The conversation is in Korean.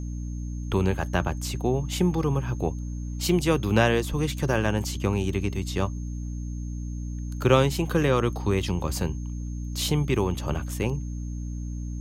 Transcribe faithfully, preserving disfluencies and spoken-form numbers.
돈을 갖다 바치고 심부름을 하고 심지어 누나를 소개시켜달라는 지경에 이르게 되지요. 그런 싱클레어를 구해준 것은 신비로운 전학생